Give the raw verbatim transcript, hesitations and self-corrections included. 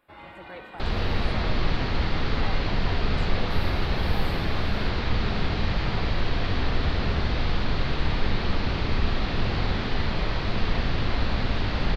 That's a great question.